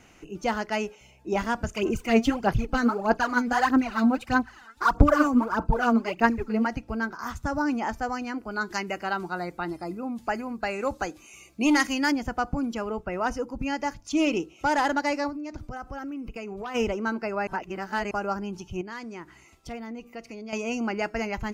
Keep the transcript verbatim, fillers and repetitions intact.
Ichaqa kay yajapas kay iskay chunka hipaman watamantaraqmi hamuchkan apurahman apurahman kay cambio climático kunanqa astawanña astawanñam kunan cambiakaramun qalaypaña kay llumpa llumpa europay nina hinaña sapapuncha europay wasi ukupiñataq chiri para arma kay ñataq pura puraminti kay wayra imam kay wayra girajari paruaqninchik hinaña chayna nika kachkaña ñay enma llapaña